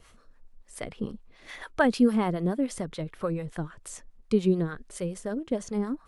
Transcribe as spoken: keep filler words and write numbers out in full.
said he. "But you had another subject for your thoughts. Did you not say so just now?"